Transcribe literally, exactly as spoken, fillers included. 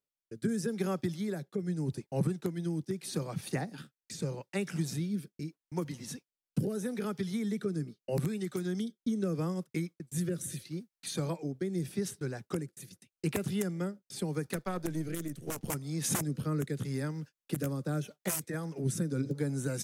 Le deuxième grand pilier, la communauté. On veut une communauté qui sera fière, qui sera inclusive et mobilisée. Troisième grand pilier, l'économie. On veut une économie innovante et diversifiée qui sera au bénéfice de la collectivité. Et quatrièmement, si on veut être capable de livrer les trois premiers, ça nous prend le quatrième qui est davantage interne au sein de l'organisation.